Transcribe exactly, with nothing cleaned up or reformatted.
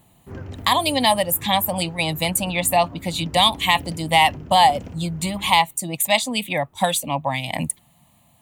I don't even know that it's constantly reinventing yourself, because you don't have to do that, but you do have to, especially if you're a personal brand.